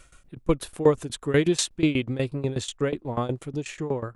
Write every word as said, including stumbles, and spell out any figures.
It puts forth its greatest speed, making it a straight line for the shore.